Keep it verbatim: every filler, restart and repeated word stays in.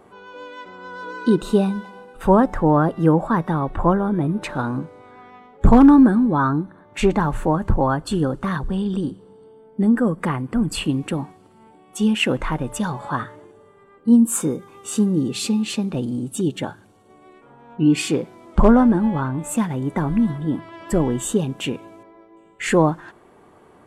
一天，佛陀游化到婆罗门城，婆罗门王知道佛陀具有大威力，能够感动群众，接受他的教化，因此心里深深地疑记着。于是婆罗门王下了一道命令作为限制，说